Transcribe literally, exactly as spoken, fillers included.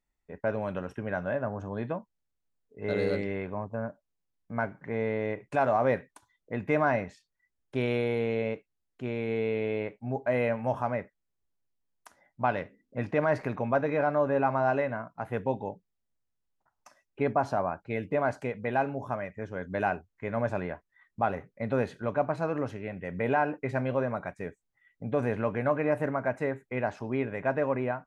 Espérate un momento, lo estoy mirando, ¿eh? Dame un segundito. Dale, dale. Eh, ¿cómo está? Mac- eh, claro, a ver, el tema es que, que Mu- eh, Mohamed, vale, el tema es que el combate que ganó de la Madalena hace poco, ¿qué pasaba? Que el tema es que Belal Muhammad, eso es, Belal, que no me salía. Vale, entonces lo que ha pasado es lo siguiente, Belal es amigo de Makachev. Entonces, lo que no quería hacer Makachev era subir de categoría